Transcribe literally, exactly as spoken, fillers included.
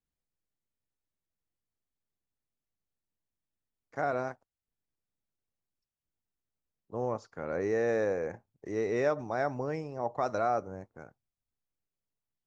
Caraca, nossa, cara, aí é, é, é a é a mãe ao quadrado, né, cara?